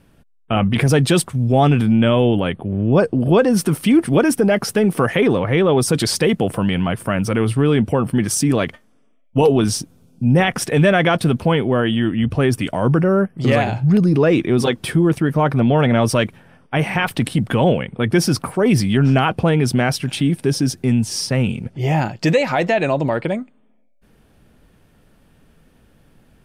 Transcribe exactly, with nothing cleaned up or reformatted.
Uh, because I just wanted to know, like, what what is the future? What is the next thing for Halo? Halo was such a staple for me and my friends that it was really important for me to see, like, what was next. And then I got to the point where you you play as the Arbiter. It yeah. was, like, really late. It was, like, two or three o'clock in the morning, and I was like, I have to keep going. Like, this is crazy. You're not playing as Master Chief. This is insane. Yeah. Did they hide that in all the marketing?